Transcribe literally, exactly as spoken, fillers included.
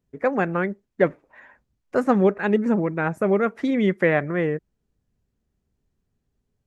ก็เหมือนน้องแบบถ้าสมมติอันนี้เป็นสมมตินะสมมติว่าพี่มีแฟนเว้ย